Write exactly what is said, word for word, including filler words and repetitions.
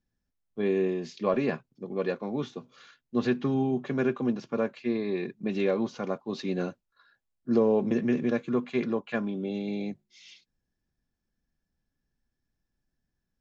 pues lo haría, lo, lo haría con gusto. No sé tú qué me recomiendas para que me llegue a gustar la cocina. Lo, mira, mira- mira que lo que lo que a mí me...